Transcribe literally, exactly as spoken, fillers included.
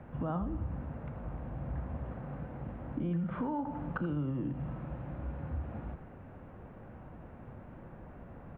Well, il faut que